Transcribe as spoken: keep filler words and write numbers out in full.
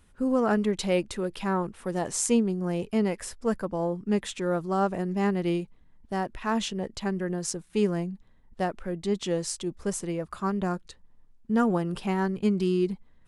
Who will undertake to account for that seemingly inexplicable mixture of love and vanity, that passionate tenderness of feeling, that prodigious duplicity of conduct? No one can, indeed,